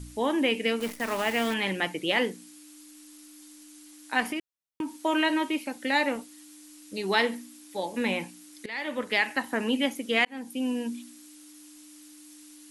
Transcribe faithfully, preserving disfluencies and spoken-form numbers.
Conde creo que se robaron el material. Así por la noticia, claro. Igual fome. Claro, porque hartas familias se quedaron sin